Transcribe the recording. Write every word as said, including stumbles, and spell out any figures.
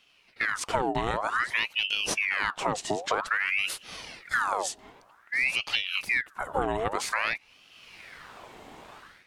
Skandal. Trust his judgment. Yes. I want to have a fight.